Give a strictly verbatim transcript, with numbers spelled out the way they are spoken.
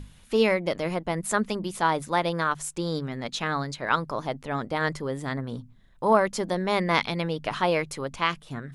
feared that there had been something besides letting off steam in the challenge her uncle had thrown down to his enemy, or to the men that enemy could hire to attack him.